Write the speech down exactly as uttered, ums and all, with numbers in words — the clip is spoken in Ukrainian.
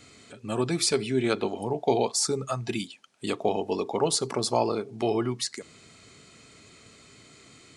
Народився в Юрія Довгорукого син Андрій, якого великороси прозвали Боголюбським.